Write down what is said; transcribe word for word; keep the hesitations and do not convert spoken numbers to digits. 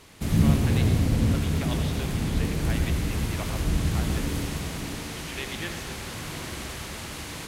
Şu an hani tabii ki alıştığım düzeni kaybettiğim bir rahatlık halde. Düşürebilirsin.